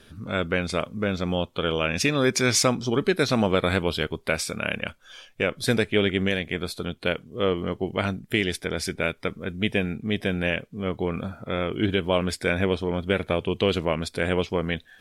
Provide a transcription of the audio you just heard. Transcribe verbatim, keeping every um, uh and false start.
bensa, bensamoottorilla, niin siinä oli itse asiassa suurin piirtein saman verran hevosia kuin tässä näin. Ja, ja sen takia olikin mielenkiintoista nyt joku vähän fiilistellä sitä, että, että miten, miten ne joku, yhden valmistajan hevosvoimat vertautuu toisen valmistajan hevosvoimiin.